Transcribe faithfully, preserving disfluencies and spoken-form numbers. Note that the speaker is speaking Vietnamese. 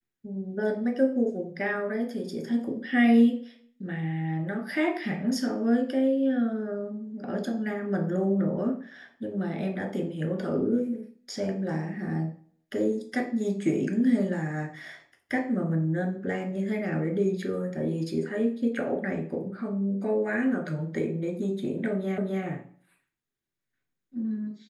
Ừm, lên mấy cái khu vùng cao đấy thì chị thấy cũng hay, mà nó khác hẳn so với cái, ơ, ở trong Nam mình luôn nữa. Nhưng mà em đã tìm hiểu thử xem là hả, cái cách di chuyển hay là cách mà mình nên plan như thế nào để đi chưa? Tại vì chị thấy cái chỗ này cũng không có quá là thuận tiện để di chuyển đâu nha nha. Ừm.